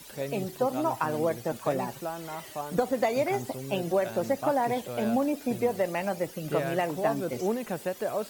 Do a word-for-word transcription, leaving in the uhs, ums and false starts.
en torno al huerto escolar. doce talleres en huertos escolares en municipios de menos de cinco mil habitantes.